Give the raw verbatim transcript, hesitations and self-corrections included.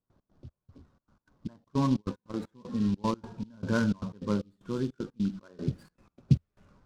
Macron was also involved in other notable historical inquiries.